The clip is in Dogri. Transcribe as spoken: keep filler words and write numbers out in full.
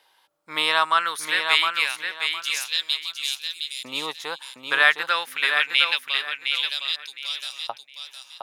मेरा मन उसले बेही गया जिसले मिगी न्यूज़ च ब्रेड दा ओह् फ्लेवर नहीं लब्भा